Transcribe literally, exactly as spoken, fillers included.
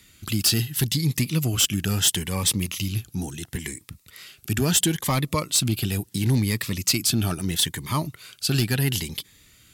blive til, fordi en del af vores lyttere støtter os med et lille månedligt beløb. Vil du også støtte Kvartibolt, så vi kan lave endnu mere kvalitetsindhold om F C København, så ligger der et link